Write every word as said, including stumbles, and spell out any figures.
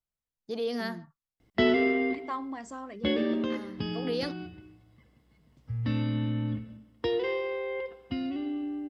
Dây điện hả? Bê tông mà sao lại dây điện? À, cột điện.